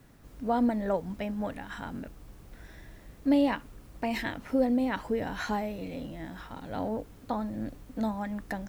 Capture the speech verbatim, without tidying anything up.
ว่ามันหลงไปหมดอะค่ะแบบไม่อยากไปหาเพื่อนไม่อยากคุยกับใครอะไรเงี้ยค่ะแล้วตอนนอนกลาง